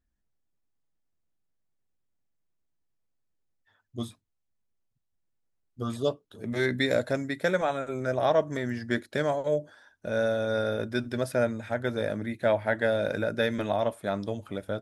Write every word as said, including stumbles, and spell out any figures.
بص، بالظبط بي بي- كان بيتكلم عن ان العرب م- مش بيجتمعوا آه، ضد مثلا حاجة زي امريكا او حاجة، لا دايما العرب في عندهم خلافات.